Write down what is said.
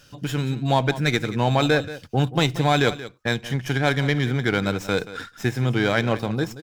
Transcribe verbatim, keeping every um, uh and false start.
unutmuşum muhabbetine getirdi. Normalde unutma ihtimali yok. Yani çünkü çocuk her gün benim yüzümü görüyor neredeyse. Sesimi duyuyor. Aynı ortamdayız.